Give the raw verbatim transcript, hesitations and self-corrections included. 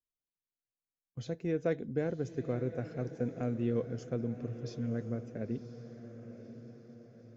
Osakidetzak behar besteko arreta jartzen al dio euskaldun profesionalak batzeari?